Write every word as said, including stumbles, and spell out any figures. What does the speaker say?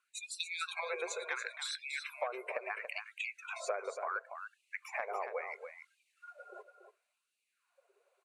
I mean, this is just a huge, fun, kinetic energy to the side of the park. I cannot wait.